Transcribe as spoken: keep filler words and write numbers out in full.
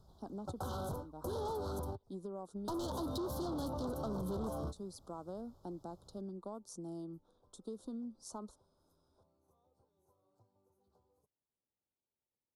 not a problem. Either of me. I mean, I do feel like they're a little to his brother and begged him in God's name to give him something.